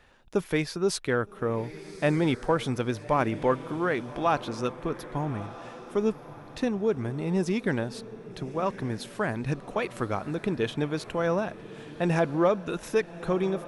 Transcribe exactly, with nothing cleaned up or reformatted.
The face of the scarecrow and many portions of his body bore great blotches of Put's pomade, for the Tin Woodman, in his eagerness to welcome his friend, had quite forgotten the condition of his toilette, and had rubbed the thick coating of